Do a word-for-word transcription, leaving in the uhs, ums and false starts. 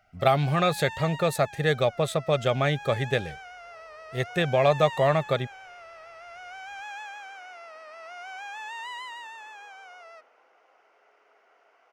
ବ୍ରାହ୍ମଣ ଶେଠଙ୍କ ସାଥିରେ ଗପସପ ଜମାଇ କହିଦେଲେ, ଏତେ ବଳଦ କ'ଣ କରି